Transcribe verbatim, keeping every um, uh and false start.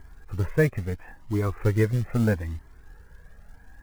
For the sake of it, we are forgiven for living.